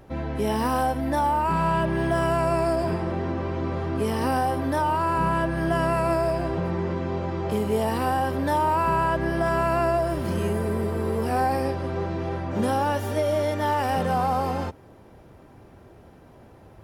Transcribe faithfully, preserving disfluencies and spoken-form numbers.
You have not learned, you have not learned. If you have not loved, you have nothing at all.